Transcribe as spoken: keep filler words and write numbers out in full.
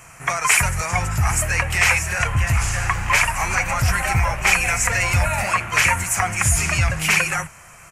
But a sucker hoe, I stay ganged up. I like my drink and my weed, I stay on point. But every time you see me, I'm keyed. I